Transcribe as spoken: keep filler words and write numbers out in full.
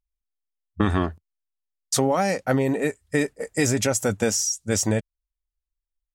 Mm-hmm. So why, I mean, it, it, is it just that this, this niche